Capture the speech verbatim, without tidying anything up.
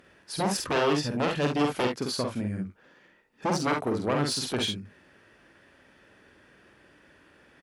Smith's prayers had not had the effect of softening him. His look was one of suspicion.